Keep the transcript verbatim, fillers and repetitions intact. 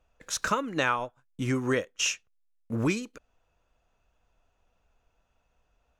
Come now, you rich, weep